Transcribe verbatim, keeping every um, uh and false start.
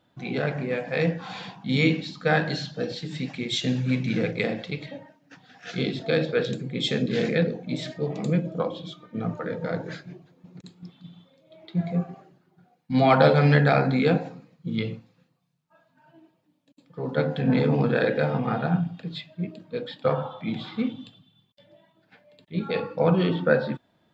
दिया गया है, ये इसका स्पेसिफिकेशन ही दिया गया है, ठीक है, ये इसका स्पेसिफिकेशन दिया गया है, तो इसको हमें प्रोसेस करना पड़ेगा आगे, ठीक है। मॉडल हमने डाल दिया, ये प्रोडक्ट नेम हो जाएगा हमारा एचपी डेस्कटॉप पीसी, ठीक है। और जो स्पेसिफिक